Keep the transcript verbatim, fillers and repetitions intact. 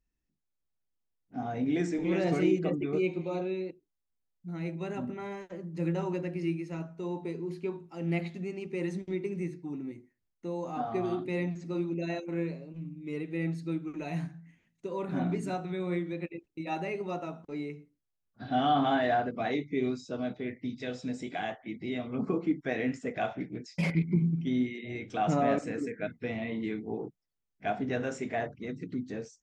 हाँ, इंग्लिश और इंग्लिश ऐसे थोड़ी ही जैसे कमजोर। कि एक बार, हाँ एक बार अपना झगड़ा हो गया था किसी के साथ, तो पे, उसके नेक्स्ट दिन ही पेरेंट्स मीटिंग थी स्कूल में। तो आपके हाँ पेरेंट्स को भी बुलाया और मेरे पेरेंट्स को भी बुलाया। तो और हम भी हाँ साथ में वहीं पे खड़े थे। याद है एक बात आपको ये? हाँ हाँ, याद है भाई। फिर उस समय फिर टीचर्स ने शिकायत की थी हम लोगों की, पेरेंट्स से काफी कुछ, कि क्लास में हाँ ऐसे ऐसे करते हैं ये वो। काफी ज्यादा शिकायत किए थे टीचर्स।